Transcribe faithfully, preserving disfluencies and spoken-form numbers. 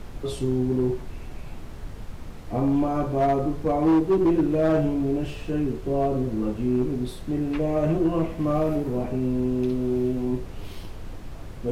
رسوله أما بعد فأعوذ بالله من الشيطان الرجيم بسم الله الرحمن الرحيم